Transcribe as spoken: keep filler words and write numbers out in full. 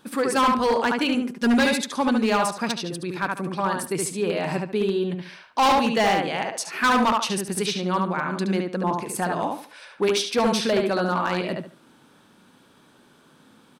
For example, I think the most commonly asked questions we've had from clients this year have been, are we there yet? How much has positioning unwound amid the market sell-off? Which John Schlegel and I